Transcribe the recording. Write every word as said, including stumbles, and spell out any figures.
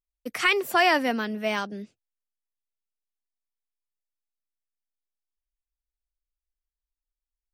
Ich will kein Feuerwehrmann werden.